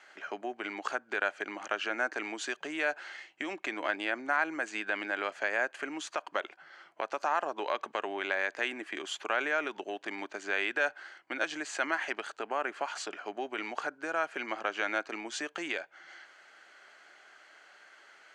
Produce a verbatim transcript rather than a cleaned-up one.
الحبوب المخدرة في المهرجانات الموسيقية يمكن أن يمنع المزيد من الوفيات في المستقبل، وتتعرض أكبر ولايتين في أستراليا لضغوط متزايدة من أجل السماح باختبار فحص الحبوب المخدرة في المهرجانات الموسيقية.